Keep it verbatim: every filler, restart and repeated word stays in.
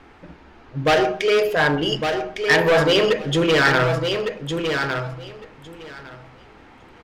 Bulkley family Bulkley and was named Juliana. Was named Juliana.